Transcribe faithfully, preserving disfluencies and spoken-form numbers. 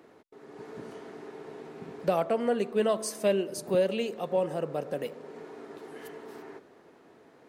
The autumnal equinox fell squarely upon her birthday.